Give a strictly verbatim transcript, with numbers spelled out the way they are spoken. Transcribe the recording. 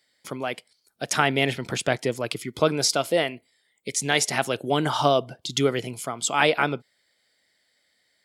from like a time management perspective, like if you're plugging this stuff in, it's nice to have like one hub to do everything from. So I, I'm a